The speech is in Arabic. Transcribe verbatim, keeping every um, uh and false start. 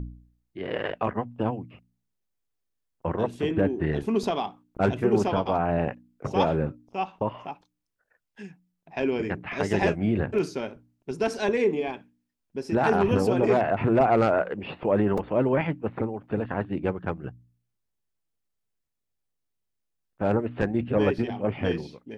يا قربت أوي. قربت ألفين بجد و... يعني. ألفين وسبعة. ألفين وسبعة. ألفين وسبعة. صح فعلا. صح صح. صح. حلوه دي كانت دي بس حاجة حلو جميلة. السؤال، بس ده سؤالين يعني، بس يتحسب لا من غير احنا قلنا سؤالين. بقى احنا لا لا مش سؤالين، هو سؤال واحد بس انا قلت لك عايز اجابة كاملة، فانا مستنيك، يلا ماشي اديني يا عم، سؤال حلو ماشي بقى. ماشي.